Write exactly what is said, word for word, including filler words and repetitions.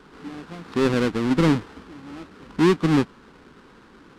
Sì, farete un drone. Piccolo.